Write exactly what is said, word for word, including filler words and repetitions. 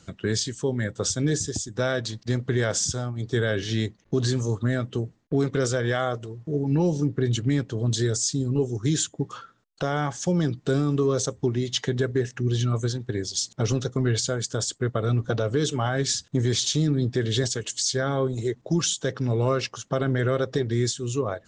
Esse fomento, essa necessidade de ampliação, interagir, o desenvolvimento, o empresariado, o novo empreendimento, vamos dizer assim, o novo risco, está fomentando essa política de abertura de novas empresas. A Junta Comercial está se preparando cada vez mais, investindo em inteligência artificial, em recursos tecnológicos para melhor atender esse usuário.